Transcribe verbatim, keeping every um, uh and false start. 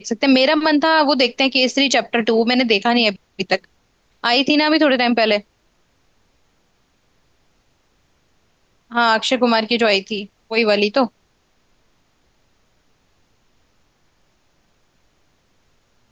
सकते हैं। मेरा मन था वो देखते हैं केसरी चैप्टर टू, मैंने देखा नहीं है अभी तक। आई थी ना अभी थोड़े टाइम पहले। हाँ, अक्षय कुमार की जो आई थी, वही वाली तो।